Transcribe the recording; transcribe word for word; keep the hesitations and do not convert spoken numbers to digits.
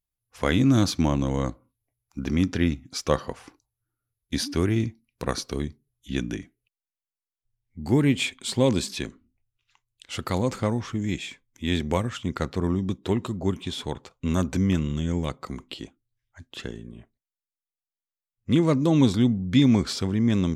Фаина Османова, Дмитрий Стахов. Истории простой еды. Горечь сладости. Шоколад – хорошая вещь. Есть барышни, которые любят только горький сорт. Надменные лакомки. Отчаяние. Ни в одном из любимых современным